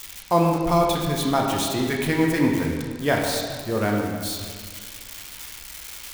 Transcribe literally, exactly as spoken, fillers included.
On the part of His Majesty the King of England, yes, Your Eminence.